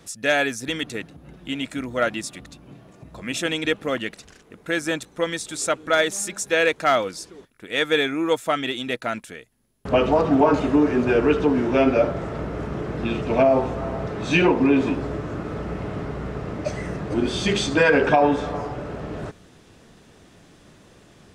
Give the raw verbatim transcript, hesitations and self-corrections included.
Diaries Limited in Kiruhura district. Commissioning the project, the president promised to supply six dairy cows to every rural family in the country. But what we want to do in the rest of Uganda is to have zero grazing with six dairy cows